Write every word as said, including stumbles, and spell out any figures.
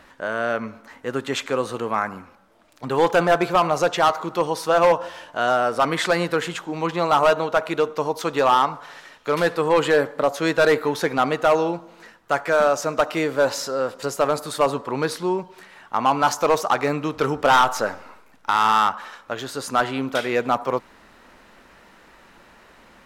Je to těžké rozhodování. Dovolte mi, abych vám na začátku toho svého zamyšlení trošičku umožnil nahlédnout taky do toho, co dělám. Kromě toho, že pracuji tady kousek na Mitalu, tak jsem taky ve v představenstvu Svazu průmyslu a mám na starost agendu trhu práce. A takže se snažím tady jednat pro